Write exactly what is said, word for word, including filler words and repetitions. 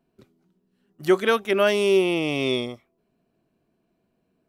Yo creo que no hay...